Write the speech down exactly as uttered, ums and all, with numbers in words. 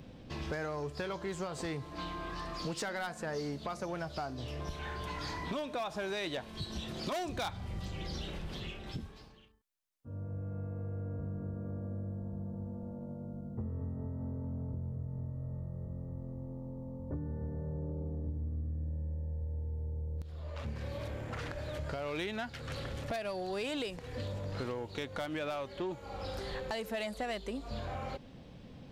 pero usted lo quiso así. Muchas gracias y pase buenas tardes. Nunca va a ser de ella. ¡Nunca! Carolina. Pero Willy. ¿Pero qué cambio has dado tú? A diferencia de ti.